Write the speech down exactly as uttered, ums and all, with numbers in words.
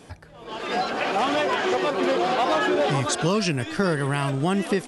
The explosion occurred around one fifteen.